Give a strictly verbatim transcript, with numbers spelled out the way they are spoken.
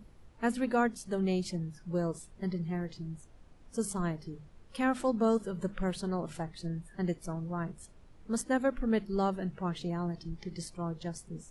As regards donations, wills, and inheritance, society, careful both of the personal affections and its own rights, must never permit love and partiality to destroy justice.